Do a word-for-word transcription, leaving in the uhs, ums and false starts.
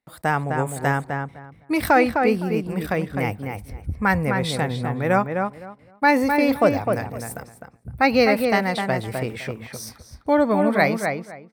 گفتم و گفتم میخواهید بگیرید میخواهید نگیرید. من نوشتن نامه را وظیفه خودم دانستم و گرفتنش وظیفه شماست. برو به اون رئیس